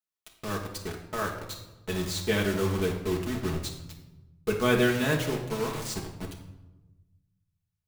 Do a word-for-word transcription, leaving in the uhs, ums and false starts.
carpets, their carcass, and it's scattered over their protuberance, but by their natural ferocity,